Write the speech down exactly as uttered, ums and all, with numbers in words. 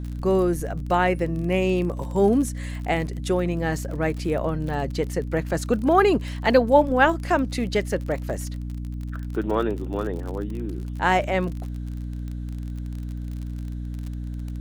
goes by the name Holmes, and joining us right here on uh, Jet Set Breakfast. Good morning and a warm welcome to Jet Set Breakfast. Good morning, good morning. How are you? I am